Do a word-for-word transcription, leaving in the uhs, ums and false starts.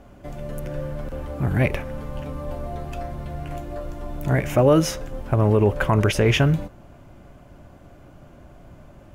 All right. All right, fellas, having a little conversation.